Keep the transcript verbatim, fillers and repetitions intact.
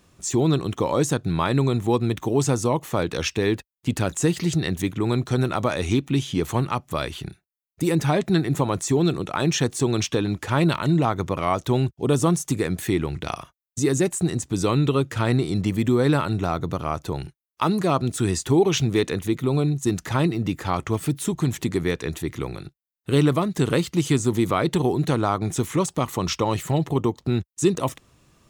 Informationen und geäußerten Meinungen wurden mit großer Sorgfalt erstellt, die tatsächlichen Entwicklungen können aber erheblich hiervon abweichen. Die enthaltenen Informationen und Einschätzungen stellen keine Anlageberatung oder sonstige Empfehlung dar. Sie ersetzen insbesondere keine individuelle Anlageberatung. Angaben zu historischen Wertentwicklungen sind kein Indikator für zukünftige Wertentwicklungen. Relevante rechtliche sowie weitere Unterlagen zu Flossbach von Storch Fondsprodukten sind auf